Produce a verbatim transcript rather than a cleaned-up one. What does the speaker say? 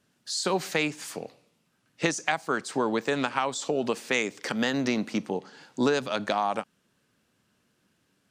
so faithful. His efforts were within the household of faith, commending people, live a God